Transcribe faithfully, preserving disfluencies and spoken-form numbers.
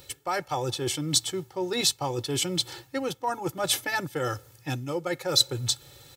by politicians to police politicians, it was born with much fanfare and no bicuspids.